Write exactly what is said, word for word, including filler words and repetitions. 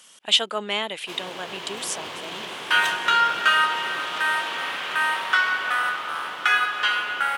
I shall go mad if you don't let me do something.